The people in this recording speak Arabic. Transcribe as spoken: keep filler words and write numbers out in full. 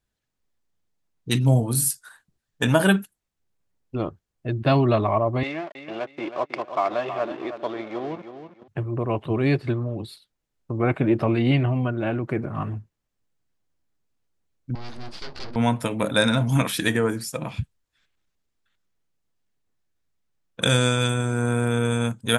الموز. المغرب. لا. الدولة العربية التي أطلق عليها الإيطاليون إمبراطورية الموز. خد بالك الإيطاليين هم اللي قالوا كده عنه. بمنطق بقى، لان انا ما اعرفش الاجابه دي بصراحه. أه... يبقى